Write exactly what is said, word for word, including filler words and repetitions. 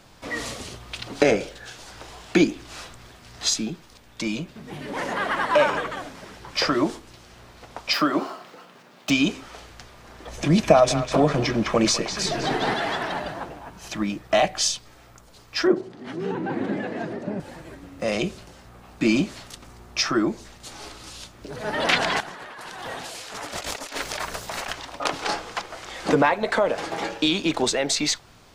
A, B, C, D, A. True, true, D, three thousand four hundred twenty-six. three X, true. A, B, true. The Magna Carta, E equals M C squared.